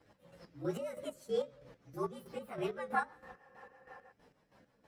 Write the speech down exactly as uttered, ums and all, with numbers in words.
मुझे उसके शेप जो भी स्पेस अवेलेबल था